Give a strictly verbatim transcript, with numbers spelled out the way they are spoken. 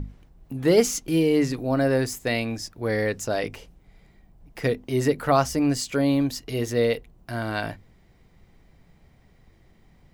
this is one of those things where it's like, could, is it crossing the streams? Is it, uh,